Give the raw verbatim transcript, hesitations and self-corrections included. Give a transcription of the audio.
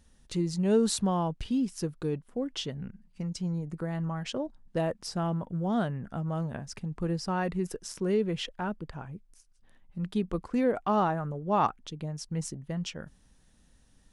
"'Tis no small piece of good fortune," continued the Grand Marshal, "that some one among us can put aside his slavish appetites and keep a clear eye on the watch against misadventure."